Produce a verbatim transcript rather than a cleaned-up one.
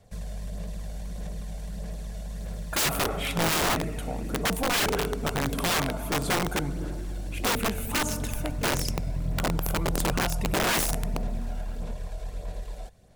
Kaffee schnell getrunken, obwohl noch in Träumen versunken, Stiefel fast vergessen und vom zu hastigen Essen.